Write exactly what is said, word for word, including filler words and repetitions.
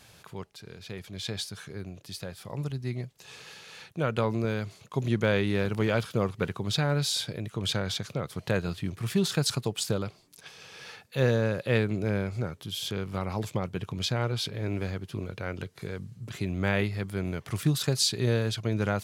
Ik word uh, zevenenzestig en het is tijd voor andere dingen. Nou, dan uh, kom je bij, uh, dan word je uitgenodigd bij de commissaris. En de commissaris zegt, nou, het wordt tijd dat u een profielschets gaat opstellen. Uh, en uh, nou, dus uh, we waren half maart bij de commissaris. En we hebben toen uiteindelijk uh, begin mei hebben we een uh, profielschets uh, zeg maar in de raad